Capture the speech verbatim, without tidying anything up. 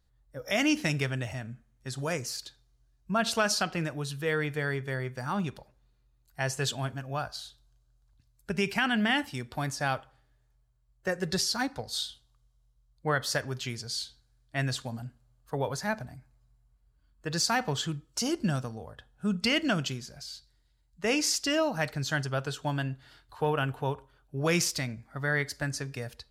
Anything given to him is waste, much less something that was very, very, very valuable, as this ointment was. But the account in Matthew points out that the disciples were upset with Jesus and this woman for what was happening. The disciples who did know the Lord, who did know Jesus, they still had concerns about this woman, quote unquote, wasting her very expensive gift